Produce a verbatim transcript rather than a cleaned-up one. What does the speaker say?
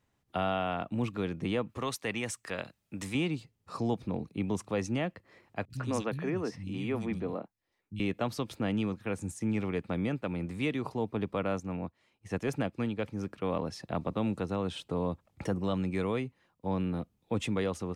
А муж говорит, да я просто резко дверь хлопнул, и был сквозняк, а окно закрылось, и ее выбило. И там, собственно, они вот как раз инсценировали этот момент, там они дверью хлопали по-разному, и, соответственно, окно никак не закрывалось. А потом оказалось, что этот главный герой, он очень боялся